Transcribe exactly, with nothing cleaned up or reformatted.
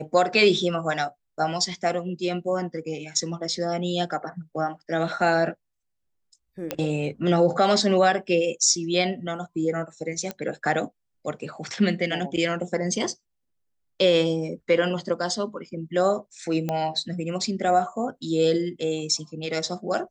porque dijimos, bueno, vamos a estar un tiempo entre que hacemos la ciudadanía, capaz no podamos trabajar. Mm. Eh, nos buscamos un lugar que, si bien no nos pidieron referencias, pero es caro, porque justamente no nos Claro. pidieron referencias. Eh, pero en nuestro caso, por ejemplo, fuimos, nos vinimos sin trabajo y él eh, es ingeniero de software